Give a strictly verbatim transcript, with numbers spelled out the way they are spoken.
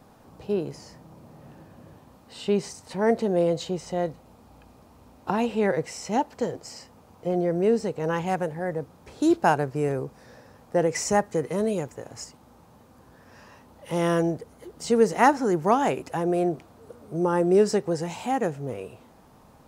peace, she turned to me and she said, I hear acceptance in your music, and I haven't heard a peep out of you that accepted any of this. And she was absolutely right. I mean, my music was ahead of me.